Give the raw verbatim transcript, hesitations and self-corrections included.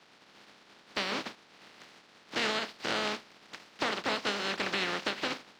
So this is going to be a reception.